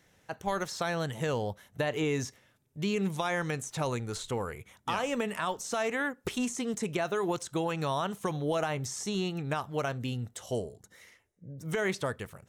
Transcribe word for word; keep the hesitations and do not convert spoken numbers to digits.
that part of Silent Hill that is the environment's telling the story. Yeah. I am an outsider piecing together what's going on from what I'm seeing, not what I'm being told. Very stark difference.